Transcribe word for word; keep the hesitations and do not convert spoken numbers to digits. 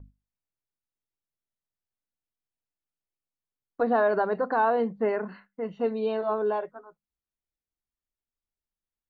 Pues la verdad me tocaba vencer ese miedo a hablar con